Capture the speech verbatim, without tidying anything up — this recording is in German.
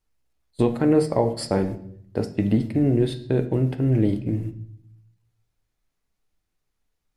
So kann es auch sein, dass die dicken Nüsse unten liegen.